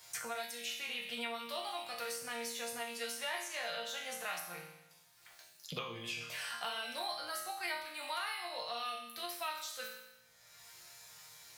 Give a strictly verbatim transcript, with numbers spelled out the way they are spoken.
Сковородио четыре Евгением Антоновым, который с нами сейчас на видеосвязи. Женя, здравствуй. Добрый вечер. Ну, насколько я понимаю, тот факт, что